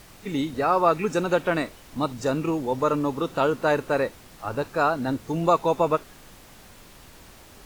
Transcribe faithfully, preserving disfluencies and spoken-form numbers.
ಇಲ್ಲಿ ಯಾವಾಗ್ಲೂ ಜನದಟ್ಟಣೆ ಮತ್ ಜನರು ಒಬ್ಬರನ್ನೊಬ್ರು ತಳ್ತಾ ಇರ್ತಾರೆ. ಅದಕ್ಕ ನಂಗೆ ತುಂಬಾ ಕೋಪ ಬರ್